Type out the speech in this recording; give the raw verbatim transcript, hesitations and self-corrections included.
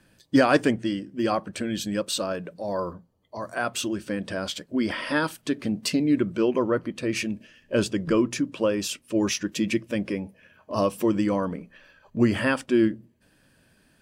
Yeah, I think the the opportunities and the upside are are absolutely fantastic. We have to continue to build our reputation as the go-to place for strategic thinking uh, for the Army. We have to